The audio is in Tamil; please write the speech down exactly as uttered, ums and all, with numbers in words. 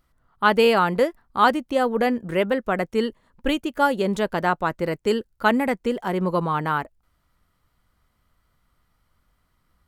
அதே ஆண்டு ஆதித்யாவுடன் ரெபெல் படத்தில் ப்ரீத்திகா என்ற கதாபாத்திரத்தில் கன்னடத்தில் அறிமுகமானார்.